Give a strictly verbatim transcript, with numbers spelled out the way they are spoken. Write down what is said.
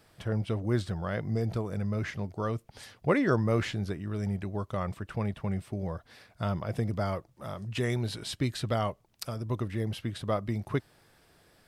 in terms of wisdom, right? Mental and emotional growth. What are your emotions that you really need to work on for twenty twenty-four? Um, I think about um, James speaks about, uh, the book of James speaks about being quick